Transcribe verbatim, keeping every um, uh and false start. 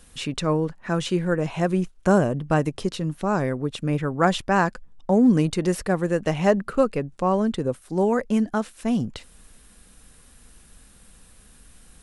She told how she heard a heavy thud by the kitchen fire, which made her rush back, only to discover that the head cook had fallen to the floor in a faint.